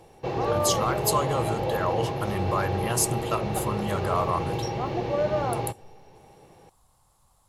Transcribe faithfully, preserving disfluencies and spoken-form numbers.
Als Schlagzeuger wirkte er auch an den beiden ersten Platten von Niagara mit.